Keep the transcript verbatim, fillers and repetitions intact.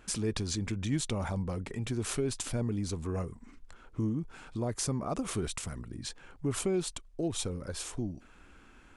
These letters introduced our humbug into the first families of Rome, who, like some other first families, were first also as fools.